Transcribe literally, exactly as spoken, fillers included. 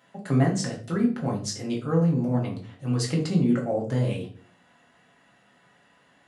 Commenced at three points in the early morning and was continued all day.